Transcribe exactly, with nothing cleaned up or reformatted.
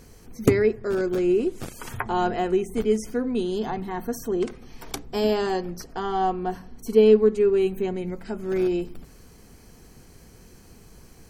It's very early. Um, at least it is for me. I'm half asleep. And um, today we're doing Family in Recovery